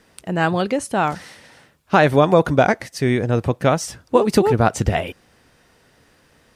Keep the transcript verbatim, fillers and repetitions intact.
And I'm Olga Starr. Hi everyone, welcome back to another podcast. What are we talking about today?